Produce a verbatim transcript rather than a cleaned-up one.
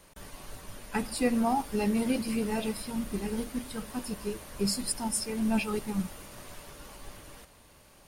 Actuellement, la mairie du village affirme que l'agriculture pratiquée est substantielle majoritairement.